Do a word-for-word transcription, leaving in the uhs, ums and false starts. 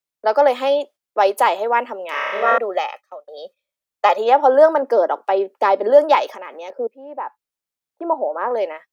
แล้วก็เลยให้ไว้ใจให้ว่านทำงานให้ว่านดูแลเขานี้แต่ทีนี้พอเรื่องมันเกิดออกไปกลายเป็นเรื่องใหญ่ขนาดนี้คือพี่แบบพี่โมโหมากเลยนะ